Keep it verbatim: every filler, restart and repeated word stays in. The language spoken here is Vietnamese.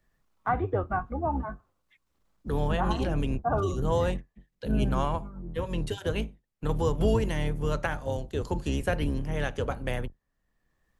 Ai biết được nào, đúng không nào? Đúng rồi, em nghĩ Đấy. là mình Ừ. thử thôi. Tại Ừ. vì nó, nếu mà mình chơi được ấy, nó vừa vui này, vừa tạo kiểu không khí gia đình hay là kiểu bạn bè.